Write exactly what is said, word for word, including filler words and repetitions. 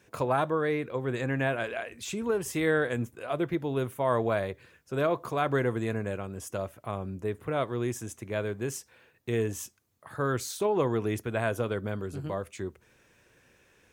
collaborate over the internet. I, I, she lives here and other people live far away. So they all collaborate over the internet on this stuff. Um, they've put out releases together. This is her solo release, but that has other members mm-hmm. of Barf Troop.